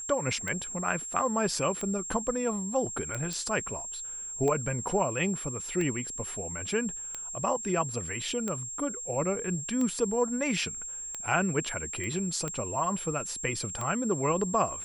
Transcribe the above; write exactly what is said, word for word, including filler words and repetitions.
astonishment when I found myself in the company of Vulcan and his Cyclops, who had been quarrelling for the three weeks before mentioned about the observation of good order and due subordination, and which had occasioned such alarms for that space of time in the world above.